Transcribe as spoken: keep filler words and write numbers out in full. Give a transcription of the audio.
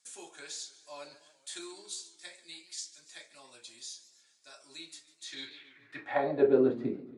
focus on tools, techniques and technologies that lead to dependability.